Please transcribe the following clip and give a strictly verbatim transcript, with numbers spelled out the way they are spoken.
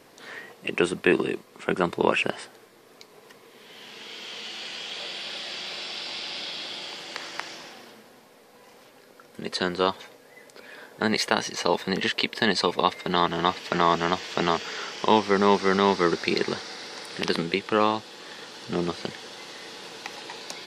it does a boot loop. For example, watch this. And it turns off. And then it starts itself, and it just keeps turning itself off and on and off and on and off and on, over and over and over repeatedly. It doesn't beep at all, no nothing.